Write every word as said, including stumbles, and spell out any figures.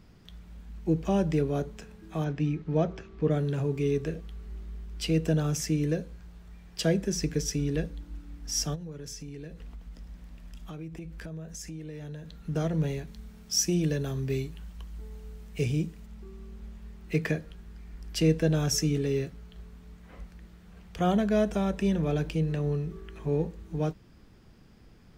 උපාද්‍යවත් ආදී වත් පුරන්නහුගේද චේතනා සීල, චෛතසික සීල, සංවර සීල, අවිතික්කම සීල යන ධර්මය සීල නම් වෙයි. එහි එක චේතනා සීලය ප්‍රාණඝාත ආදීන් වළකින්නවුන් හෝ වත්